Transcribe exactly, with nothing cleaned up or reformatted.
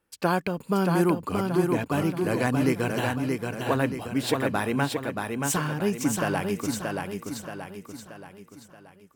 स्टार्टअपमा मेरो घट्दो व्यापारिक लगानीले गर्दा मलाई भविष्यका बारेमा साह्रै चिन्ता लागेको छ।